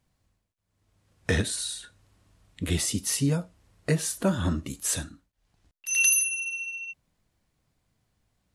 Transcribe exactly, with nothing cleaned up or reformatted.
Ez gezitzia ez da handitzen.